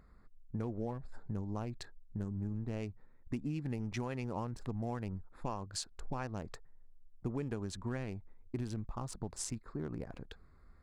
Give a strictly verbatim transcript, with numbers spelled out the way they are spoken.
No warmth, no light, no noonday, the evening joining on to the morning, fogs, twilight. The window is gray. It is impossible to see clearly at it.